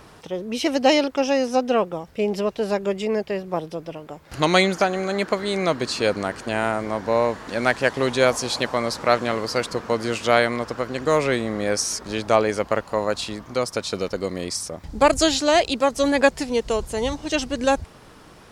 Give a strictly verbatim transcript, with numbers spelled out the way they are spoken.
Mi się wydaje tylko, że jest za drogo. pięć złotych za godzinę to jest bardzo drogo. No moim zdaniem no nie powinno być jednak, nie? No bo jednak jak ludzie jacyś niepełnosprawni albo coś tu podjeżdżają, no to pewnie gorzej im jest gdzieś dalej zaparkować i dostać się do tego miejsca. Bardzo źle i bardzo negatywnie to oceniam, chociażby dla